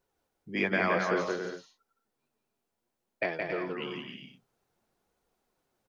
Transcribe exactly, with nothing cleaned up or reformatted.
the analysis, and the read.